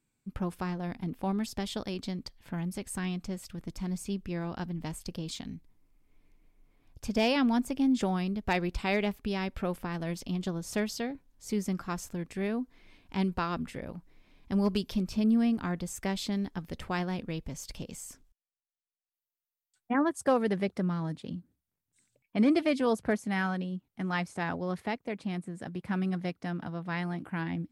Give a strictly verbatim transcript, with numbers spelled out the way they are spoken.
profiler, and former special agent, forensic scientist with the Tennessee Bureau of Investigation. Today, I'm once again joined by retired F B I profilers Angela Surser, Susan Kostler-Drew, and Bob Drew, and we'll be continuing our discussion of the Twilight Rapist case. Now let's go over the victimology. An individual's personality and lifestyle will affect their chances of becoming a victim of a violent crime